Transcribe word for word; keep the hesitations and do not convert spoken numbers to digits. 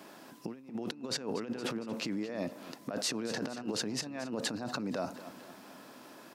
우리는 이 모든 것을 원래대로 돌려놓기 위해 마치 우리가 대단한 것을 희생해야 하는 것처럼 생각합니다.